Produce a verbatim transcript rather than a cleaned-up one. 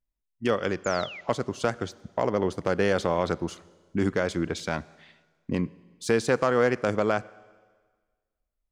Joo, eli tämä asetus sähköisistä palveluista tai D S A-asetus lyhykäisyydessään, niin se, se tarjoaa erittäin hyvän lähtökohdan